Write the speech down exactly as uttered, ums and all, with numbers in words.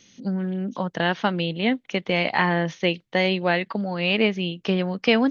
un- otra familia que te acepta igual como eres y que, qué